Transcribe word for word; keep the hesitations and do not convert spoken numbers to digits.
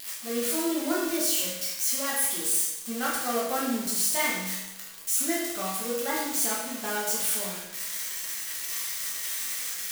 There is only one district, Swatsky's, did not call upon him to stand. Smetkov would let himself be balloted for.